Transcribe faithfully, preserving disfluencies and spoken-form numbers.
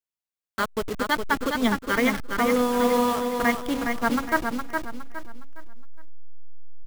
takut itu kan takutnya karena kalau trekking karena kan karena kan karena kan